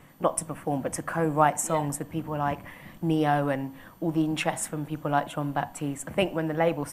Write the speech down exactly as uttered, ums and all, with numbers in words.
not to perform, but to co-write songs yeah. with people like Neo and all the interest from people like Jean-Baptiste. I think when the label